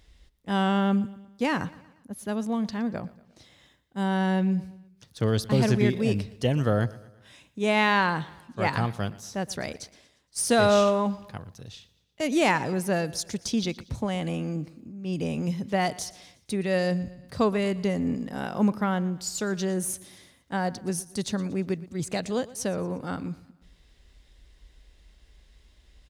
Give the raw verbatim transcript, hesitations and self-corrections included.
Um, yeah, that's that was a long time ago. Um, so we're supposed to be week. in Denver. Yeah, for yeah, a conference. That's right. So conference-ish. Uh, yeah, it was a strategic planning meeting that, due to COVID and uh, Omicron surges, uh, was determined we would reschedule it. So um,